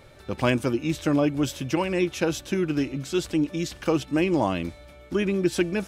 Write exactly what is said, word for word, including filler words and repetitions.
The plan for the eastern leg was to join H S two to the existing East Coast Main Line, leading to significant